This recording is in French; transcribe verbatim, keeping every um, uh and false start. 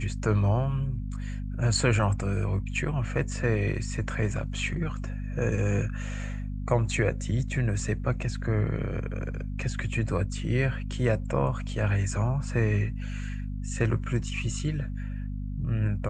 Justement, heu, ce genre de rupture, en fait, c'est c'est très absurde. Heu, comme tu as dit, tu ne sais pas qu'est-ce que qu'est-ce que tu dois dire, qui a tort, qui a raison, c'est c'est le plus difficile. Mmh,